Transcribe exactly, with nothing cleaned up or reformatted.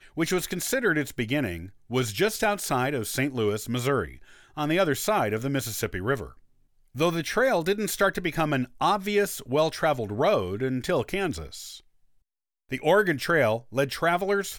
which was considered its beginning, was just outside of Saint Louis, Missouri, on the other side of the Mississippi River. Though the trail didn't start to become an obvious, well-traveled road until Kansas. The Oregon Trail led travelers